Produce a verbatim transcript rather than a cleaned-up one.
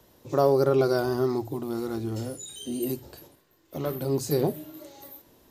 कपड़ा वगैरह लगाए हैं, मुकुट वगैरह जो है ये एक अलग ढंग से है।